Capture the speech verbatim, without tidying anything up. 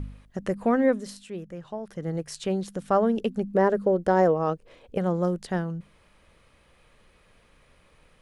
At the corner of the street, they halted and exchanged the following enigmatical dialogue in a low tone.